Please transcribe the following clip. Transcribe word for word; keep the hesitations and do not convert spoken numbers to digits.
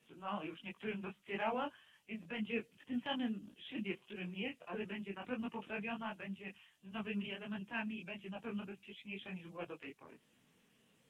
no, już niektórym doskwierała, więc będzie w tym samym szybie, w którym jest, ale będzie na pewno poprawiona, będzie z nowymi elementami i będzie na pewno bezpieczniejsza niż była do tej pory.